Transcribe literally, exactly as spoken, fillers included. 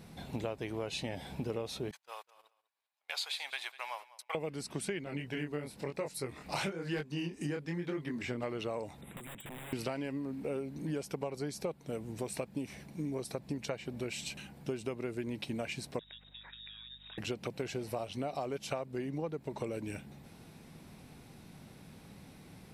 dla tych właśnie dorosłych, to miasto się nie będzie promować. Sprawa dyskusyjna, nigdy nie byłem sportowcem, ale jedni, jednym i drugim by się należało. Zdaniem jest to bardzo istotne. W, ostatnich, w ostatnim czasie dość, dość dobre wyniki nasi sportowcy. Także to też jest ważne, ale trzeba by i młode pokolenie